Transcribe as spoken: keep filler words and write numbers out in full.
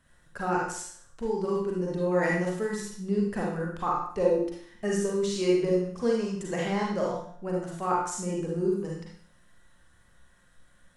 Cox pulled open the door, and the first newcomer popped out as though she had been clinging to the handle when the fox made the movement.